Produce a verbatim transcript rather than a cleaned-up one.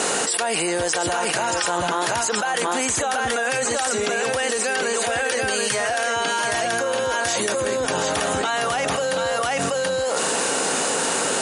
It's right here as I lie, cops on my. Somebody please call emergency. The way the girl is hurting me, yeah. She a freak, my wife, my wife.